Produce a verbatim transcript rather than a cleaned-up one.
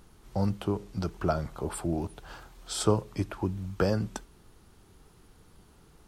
onto the plank of wood so it would bend